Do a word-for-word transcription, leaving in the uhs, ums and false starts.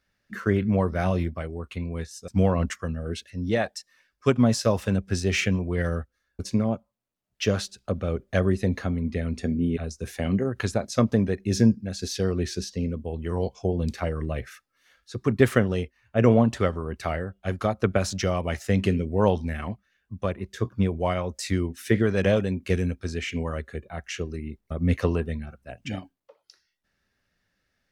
create more value by working with more entrepreneurs, and yet put myself in a position where it's not just about everything coming down to me as the founder, because that's something that isn't necessarily sustainable your whole entire life. So put differently, I don't want to ever retire. I've got the best job, I think, in the world now, but it took me a while to figure that out and get in a position where I could actually uh, make a living out of that job.